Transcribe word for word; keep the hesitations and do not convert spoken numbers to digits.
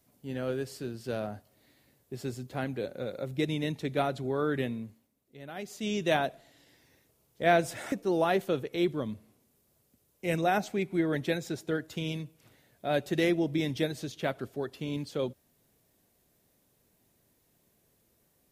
You know, this is uh, this is a time to, uh, of getting into God's Word, and and I see that as the life of Abram. And last week we were in Genesis thirteen. Uh, today we'll be in Genesis chapter fourteen. So